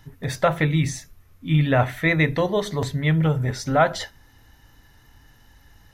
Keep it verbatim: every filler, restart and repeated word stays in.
está feliz, y la fe de todos los miembros de Slash